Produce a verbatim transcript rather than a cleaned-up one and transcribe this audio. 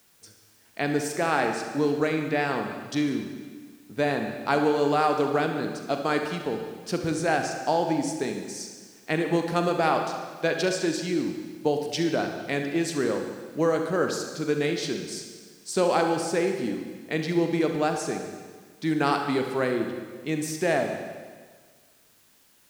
and the skies will rain down dew. Then I will allow the remnant of my people to possess all these things. And it will come about that just as you, both Judah and Israel, were a curse to the nations, so I will save you, and you will be a blessing. Do not be afraid. Instead,